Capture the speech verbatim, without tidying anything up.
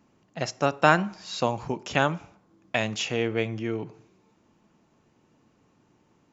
Esther Tan, Song Hoot Kiam and Chay Weng Yew.